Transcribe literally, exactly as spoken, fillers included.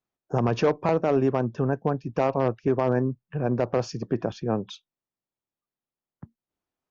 La major part del Líban té una quantitat relativament gran de precipitacions.